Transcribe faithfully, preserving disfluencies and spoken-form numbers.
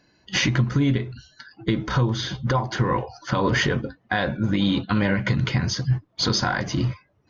She completed a post-doctoral fellowship at the American Cancer Society.